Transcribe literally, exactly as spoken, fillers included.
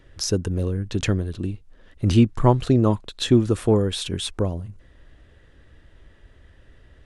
said the miller determinedly, and he promptly knocked two of the foresters sprawling.